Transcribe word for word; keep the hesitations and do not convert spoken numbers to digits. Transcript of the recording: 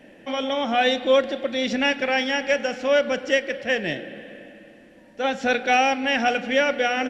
ਵੱਲੋਂ high court 'ਚ ਪਟੀਸ਼ਨਾਂ ਕਰਾਈਆਂ ਕਿ ਦੱਸੋ ਇਹ ਬੱਚੇ ਕਿੱਥੇ ਨੇ, ਤਾਂ ਸਰਕਾਰ ਨੇ ਹਲਫੀਆ ਬਿਆਨ